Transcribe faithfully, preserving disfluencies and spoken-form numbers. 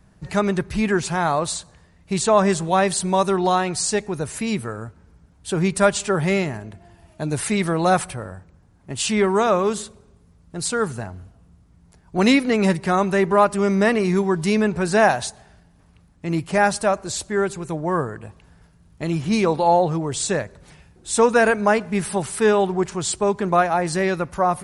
come into Peter's house, he saw his wife's mother lying sick with a fever, so he touched her hand, and the fever left her, and she arose and served them. When evening had come, they brought to him many who were demon-possessed, and he cast out the spirits with a word, and he healed all who were sick, so that it might be fulfilled which was spoken by Isaiah the prophet.